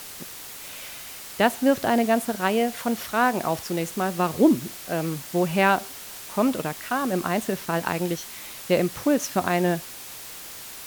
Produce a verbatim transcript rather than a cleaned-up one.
Das wirft eine ganze Reihe von Fragen auf. Zunächst mal, warum? Ähm, woher kommt oder kam im Einzelfall eigentlich der Impuls für eine